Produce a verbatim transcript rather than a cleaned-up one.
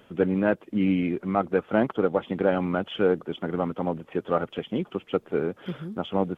Delinet i Magdę Frank, które właśnie grają mecz, gdyż nagrywamy tą audycję trochę wcześniej, tuż przed mhm. naszą audycją